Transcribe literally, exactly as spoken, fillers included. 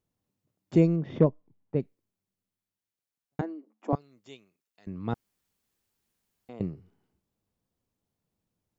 Chng Seok Tik, Tan Chuan Jin, and Mark N.